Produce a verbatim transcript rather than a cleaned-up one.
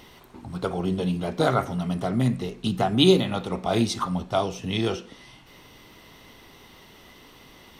como está ocurriendo en Inglaterra fundamentalmente, y también en otros países como Estados Unidos